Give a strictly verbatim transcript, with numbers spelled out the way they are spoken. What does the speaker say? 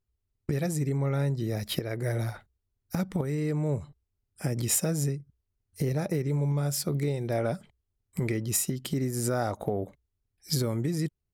era ziri mu langi ya kiragala. Apo emu agisaze era eri mu maaso g'endala ng'egisiikirizzaako. Zombi